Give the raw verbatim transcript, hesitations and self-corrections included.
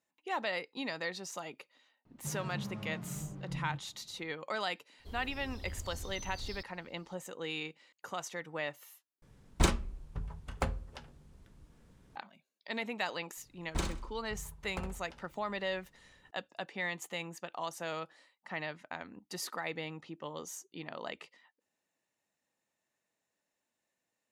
Yeah, but, you know, there's just, like, so much that gets attached to, or, like, not even explicitly attached to, but kind of implicitly clustered with family. And I think that links, you know, to coolness things, like performative a- appearance things, but also kind of um, describing people's, you know, like,